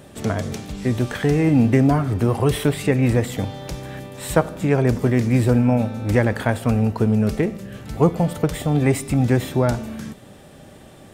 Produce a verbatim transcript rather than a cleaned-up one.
Et de créer une démarche de resocialisation. Sortir les brûlés de l'isolement via la création d'une communauté, reconstruction de l'estime de soi